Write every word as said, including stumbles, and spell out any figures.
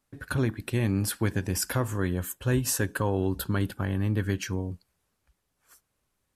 It typically begins with the discovery of placer gold made by an individual.